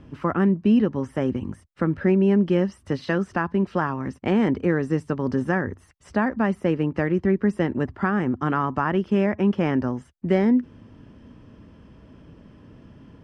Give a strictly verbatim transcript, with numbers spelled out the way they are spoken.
for unbeatable savings. From premium gifts to show-stopping flowers and irresistible desserts, start by saving thirty-three percent with Prime on all body care and candles. Then